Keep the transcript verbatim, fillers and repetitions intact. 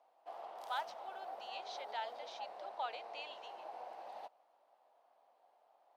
পাঁচ ফোড়ন দিয়ে সে ডালটা সিদ্ধ করে তেল দিয়ে।